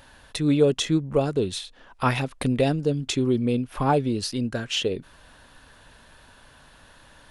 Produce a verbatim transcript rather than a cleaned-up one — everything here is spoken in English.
To your two brothers, I have condemned them to remain five years in that shape.